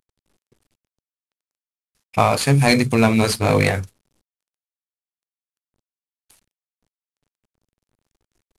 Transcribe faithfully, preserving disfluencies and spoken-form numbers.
اه شايف الحاجات دي كلها مناسبة أوي يعني.